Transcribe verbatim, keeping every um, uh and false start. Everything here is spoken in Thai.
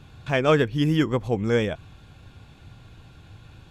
ใครนอกจากพี่ที่อยู่กับผมเลยอ่ะ